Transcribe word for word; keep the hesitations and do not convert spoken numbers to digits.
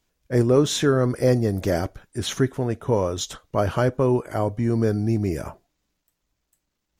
A low serum anion gap is frequently caused by hypoalbuminemia.